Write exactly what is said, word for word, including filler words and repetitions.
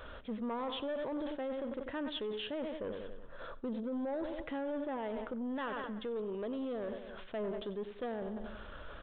His march led on the face of the country traces which the most careless eye could not, during many years, fail to discern.